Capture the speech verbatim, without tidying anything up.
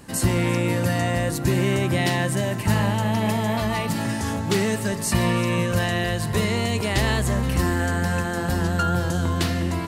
Tail as big as a kite, with a tail as big as a kite.